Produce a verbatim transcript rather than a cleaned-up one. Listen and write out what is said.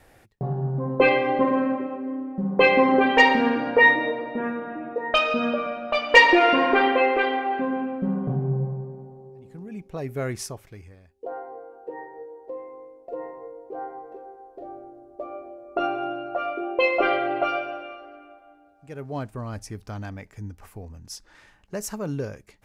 You can really play very softly here. Get a wide variety of dynamic in the performance. Let's have a look